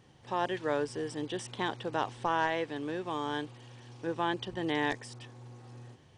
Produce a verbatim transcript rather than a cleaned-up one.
potted roses and just count to about five and move on. Move on to the next.